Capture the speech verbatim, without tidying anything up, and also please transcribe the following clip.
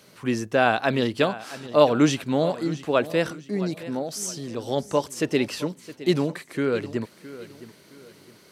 tous les États américains. Or, logiquement, il pourra le faire uniquement s'il remporte cette élection et donc que les démocrates